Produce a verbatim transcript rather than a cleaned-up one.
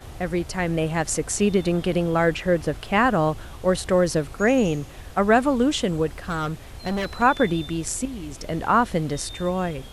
Every time they have succeeded in getting large herds of cattle or stores of grain, a revolution would come and their property be seized and often destroyed.